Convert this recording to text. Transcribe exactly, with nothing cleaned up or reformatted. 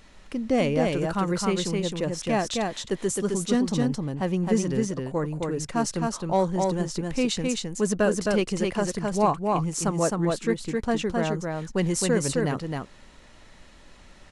Good day, after the conversation we have just sketched, that this little gentleman, having visited, according to his custom, all his domestic patients, was about to take his accustomed walk in his somewhat restricted pleasure grounds when his servant announced